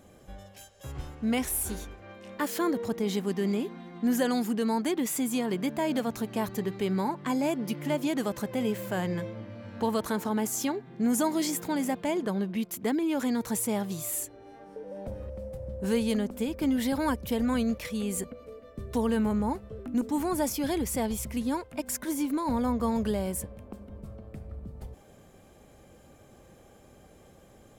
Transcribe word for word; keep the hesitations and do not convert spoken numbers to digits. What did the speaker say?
Merci. Afin de protéger vos données, nous allons vous demander de saisir les détails de votre carte de paiement à l'aide du clavier de votre téléphone. Pour votre information, nous enregistrons les appels dans le but d'améliorer notre service. Veuillez noter que nous gérons actuellement une crise. Pour le moment, nous pouvons assurer le service client exclusivement en langue anglaise.